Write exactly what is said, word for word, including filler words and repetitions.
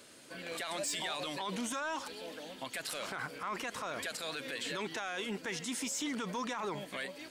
quarante-six gardons. En douze heures? En quatre heures. En quatre heures. quatre heures de pêche. Donc tu as une pêche difficile de beaux gardons. Oui.